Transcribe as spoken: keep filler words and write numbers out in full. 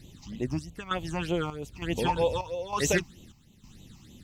Les deux items à visage euh, spirituel. Oh, oh, oh, oh, ça...